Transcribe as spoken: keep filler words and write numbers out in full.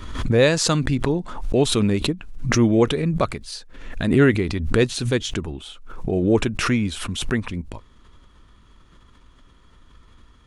There some people, also naked, drew water in buckets, and irrigated beds of vegetables, or watered trees from sprinkling pots.